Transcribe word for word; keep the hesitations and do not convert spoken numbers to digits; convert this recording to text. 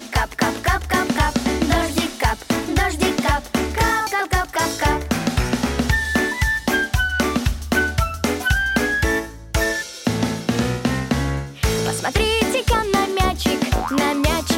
Кап-кап-кап-кап-кап, дождик кап, дождик кап, кап-кап-кап-кап-кап. Посмотрите-ка на мячик, на мячик.